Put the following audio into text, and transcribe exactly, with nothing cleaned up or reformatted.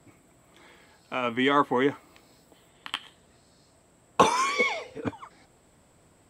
uh, V R for you.